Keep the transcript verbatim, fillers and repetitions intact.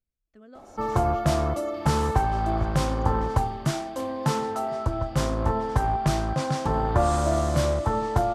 There were lots of